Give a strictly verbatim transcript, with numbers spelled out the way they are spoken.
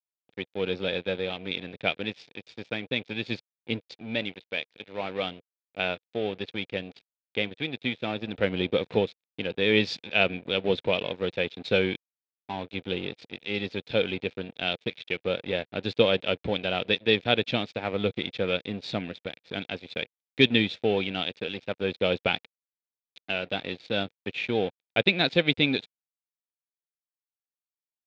three, four days later, there they are meeting in the Cup. And it's it's the same thing. So this is, in many respects, a dry run uh, for this weekend game between the two sides in the Premier League. But of course, you know, there is um, there was quite a lot of rotation. So arguably, it's, it, it is a totally different uh, fixture. But yeah, I just thought I'd, I'd point that out. They, they've had a chance to have a look at each other in some respects. And as you say, good news for United to at least have those guys back. Uh, that is uh, for sure. I think that's everything that's